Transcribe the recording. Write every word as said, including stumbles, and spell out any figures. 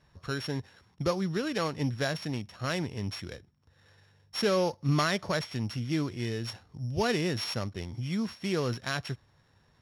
person, but we really don't invest any time into it. So my question to you is, what is something you feel is atrophying